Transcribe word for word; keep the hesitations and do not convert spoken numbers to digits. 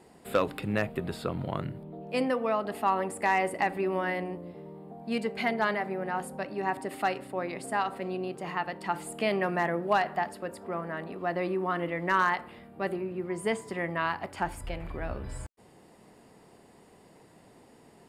felt connected to someone. In the world of Falling Skies, everyone, you depend on everyone else, but you have to fight for yourself, and you need to have a tough skin no matter what. That's what's grown on you. Whether you want it or not, whether you resist it or not, a tough skin grows.